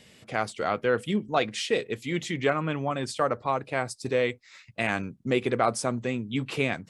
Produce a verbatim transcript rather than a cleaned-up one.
podcaster out there, if you like shit, if you two gentlemen want to start a podcast today and make it about something, you can.